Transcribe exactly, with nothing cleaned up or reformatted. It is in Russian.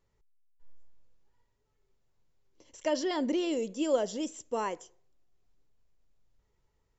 скажи андрею иди ложись спать